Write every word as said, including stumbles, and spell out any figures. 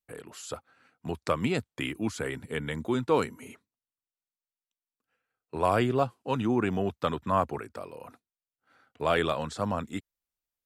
urheilussa, mutta miettii usein ennen kuin toimii. Laila on juuri muuttanut naapuritaloon. Laila on saman ikäinen